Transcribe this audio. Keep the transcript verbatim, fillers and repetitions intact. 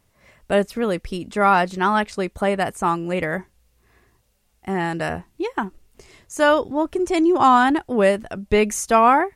but it's really Pete Dodge, and I'll actually play that song later. And uh, yeah, so we'll continue on with Big Star